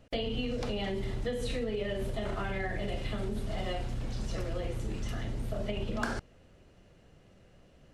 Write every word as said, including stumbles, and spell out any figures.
Thank you, and this truly is an honor, and it comes at a, just a really sweet time. So thank you all.